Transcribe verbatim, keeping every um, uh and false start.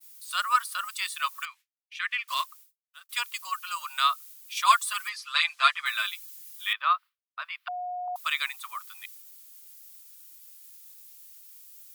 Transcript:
Server serve చేసినప్పుడు shuttle కాక్ ప్రత్యర్థి కోర్టులో ఉన్న షార్ట్ సర్వీస్ లైన్ దాటి వెళ్ళాలి, లేదా అది పరిగణించబడుతుంది.